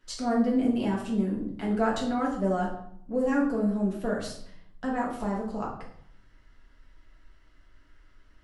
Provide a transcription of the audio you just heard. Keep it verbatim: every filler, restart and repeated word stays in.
to London in the afternoon and got to North Villa without going home first, about five o'clock.